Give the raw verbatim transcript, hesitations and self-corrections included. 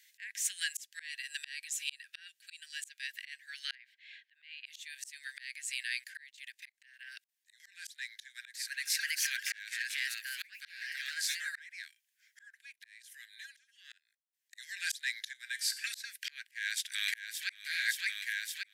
excellent spread in the magazine about Queen Elizabeth and her life. The May issue of Zoomer magazine, I encourage you to pick that up. You're listening to an exclusive podcast of Fight Back on Zoomer Radio. Heard weekdays from noon to one. You're listening to an exclusive podcast of Fight Back.